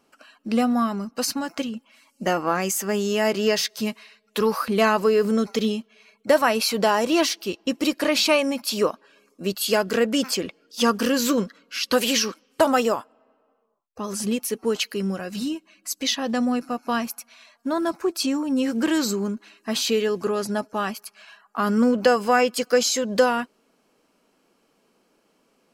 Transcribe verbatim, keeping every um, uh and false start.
Для мамы, посмотри. Давай свои орешки, трухлявые внутри. Давай сюда орешки и прекращай нытье. Ведь я грабитель, я грызун, что вижу, то мое. Ползли цепочкой муравьи, спеша домой попасть, но на пути у них грызун ощерил грозно пасть. «А ну, давайте-ка сюда!»